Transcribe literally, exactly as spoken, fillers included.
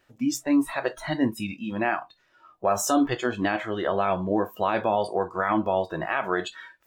these things have a tendency to even out. While some pitchers naturally allow more fly balls or ground balls than average,